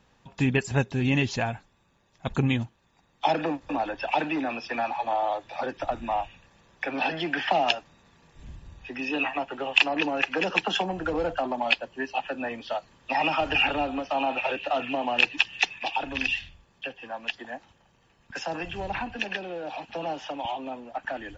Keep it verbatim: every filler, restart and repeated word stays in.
بصفت يني شعر أبكرميو عرب مالته عربينا مثلا نحن بحرت أدمى كم حجي قفات في جزيرة نحن تقرفنا له مالته قال خلص شو من تقبلت الله مالته بس عفدنا يمسات نحن هذا الحراد مثلا بحرت أدمى مالتي بعرب مش تتنا مثلا كسر الجو ولا حتى نقدر حطنا سمع لنا أكاليله